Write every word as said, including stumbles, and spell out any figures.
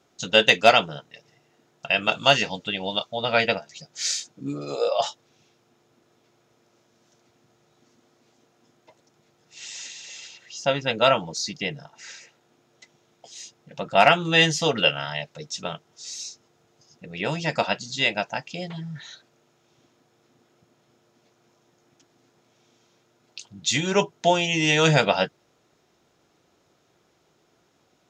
ちょっとだいたいガラムなんだよね。え、ま、マジで本当におな、お腹痛くなってきた。うーわ。久々にガラムもついてえな。やっぱガラムメンソールだな、やっぱ一番。でもよんひゃくはちじゅうえんが高えな。じゅうろっぽん入りでよんひゃくはちじゅう